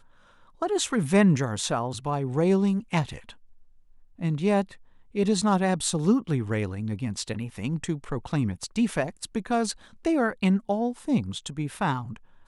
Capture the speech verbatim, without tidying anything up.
Let us revenge ourselves by railing at it. And yet it is not absolutely railing against anything to proclaim its defects, because they are in all things to be found,